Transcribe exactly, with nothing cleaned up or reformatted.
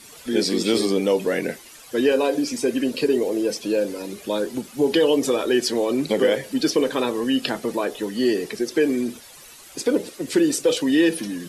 this was this was a no-brainer. But yeah, like Lucy said, you've been killing it on E S P N, man. Like we'll, we'll get on to that later on. Okay. We just want to kind of have a recap of like your year, because it's been it's been a pretty special year for you.